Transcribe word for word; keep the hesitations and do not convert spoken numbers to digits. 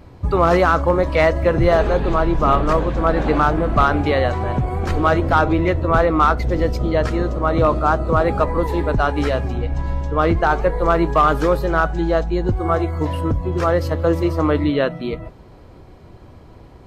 तुम्हारी आंखों में कैद कर दिया जाता है, तुम्हारी भावनाओं को तुम्हारे दिमाग में बांध दिया जाता है, तुम्हारी काबिलियत तुम्हारे मार्क्स पे जज की जाती है, तो तुम्हारी औकात तुम्हारे कपड़ों से ही बता दी जाती है, तुम्हारी ताकत तुम्हारी बाजुओं से नाप ली जाती है, तो तुम्हारी खूबसूरती तुम्हारे शक्ल से ही समझ ली जाती है।